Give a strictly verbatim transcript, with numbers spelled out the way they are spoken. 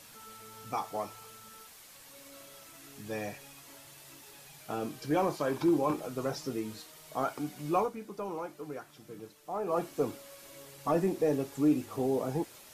that one there. Um, to be honest, I do want the rest of these. I, a lot of people don't like the reaction figures. I like them. I think they look really cool. I think